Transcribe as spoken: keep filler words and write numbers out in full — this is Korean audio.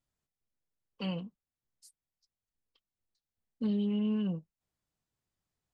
응. 음.